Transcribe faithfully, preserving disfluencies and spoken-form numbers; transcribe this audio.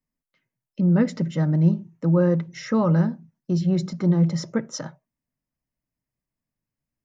In most of Germany, the word Schorle is used to denote a spritzer.